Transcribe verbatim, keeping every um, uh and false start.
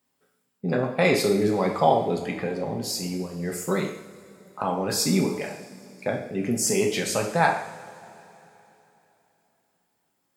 You know, hey, so the reason why I called was because I want to see you when you're free. I want to see you again. Okay? You can say it just like that.